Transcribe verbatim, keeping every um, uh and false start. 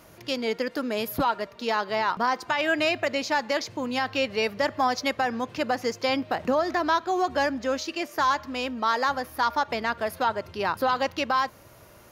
के नेतृत्व में स्वागत किया गया। भाजपाइयों ने प्रदेशाध्यक्ष पूनिया के रेवदर पहुंचने पर मुख्य बस स्टैंड पर ढोल धमाकों व गर्मजोशी के साथ में माला व साफा पहनाकर स्वागत किया। स्वागत के बाद